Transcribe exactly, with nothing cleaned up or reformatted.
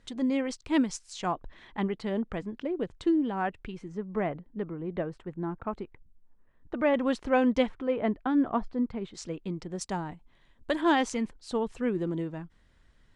to the nearest chemist's shop, and returned presently with two large pieces of bread, liberally dosed with narcotic. The bread was thrown deftly and unostentatiously into the sty, but Hyacinth saw through the manoeuvre.